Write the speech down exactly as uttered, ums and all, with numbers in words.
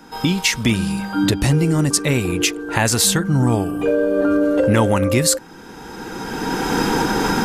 Each bee, depending on its age, has a certain role. No one gives